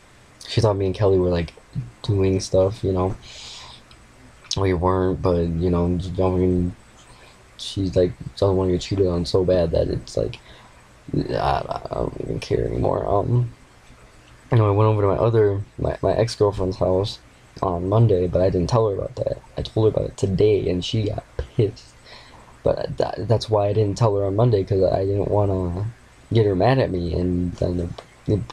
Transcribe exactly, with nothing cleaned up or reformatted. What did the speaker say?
She thought me and Kelly were like doing stuff, you know. We weren't, but you know, I mean, she's like doesn't want to get cheated on so bad that it's like I, I don't even care anymore. Um, you know, I went over to my other my my ex girlfriend's house on Monday, but I didn't tell her about that. I told her about it today, and she got pissed. But that, that's why I didn't tell her on Monday, because I didn't want to get her mad at me, and then it, it